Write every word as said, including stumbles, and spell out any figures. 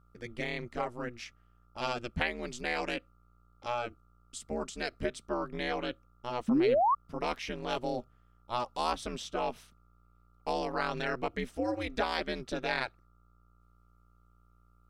the game coverage. Uh, the Penguins nailed it. Uh, Sportsnet Pittsburgh nailed it uh, from a production level. Uh, awesome stuff all around there. But before we dive into that,